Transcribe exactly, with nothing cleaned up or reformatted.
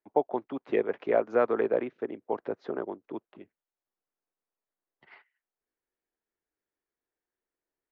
Un po' con tutti, eh, perché ha alzato le tariffe di importazione con tutti.